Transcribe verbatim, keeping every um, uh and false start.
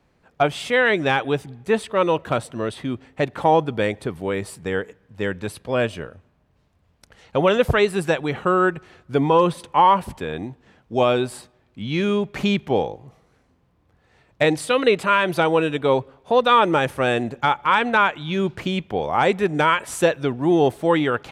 of sharing that with disgruntled customers who had called the bank to voice their, their displeasure. And one of the phrases that we heard the most often was, "You people." And so many times I wanted to go, hold on, my friend, uh, I'm not you people. I did not set the rule for your